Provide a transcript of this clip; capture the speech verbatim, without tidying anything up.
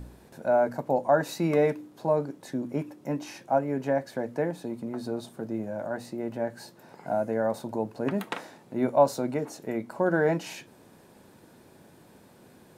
A couple R C A plug to eighth inch audio jacks right there, so you can use those for the uh, R C A jacks. Uh, they are also gold plated. You also get a quarter inch